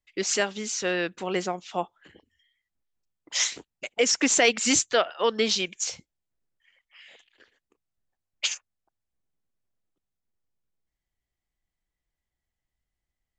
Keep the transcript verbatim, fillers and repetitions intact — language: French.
le service euh, pour les enfants. Est-ce que ça existe en Égypte?